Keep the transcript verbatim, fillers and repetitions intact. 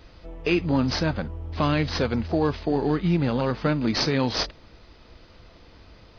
eight one seven, five seven four four or email our friendly sales